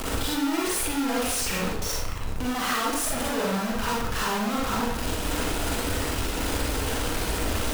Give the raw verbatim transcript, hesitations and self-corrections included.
Kingston Street, in the house of the woman called Kalma Park.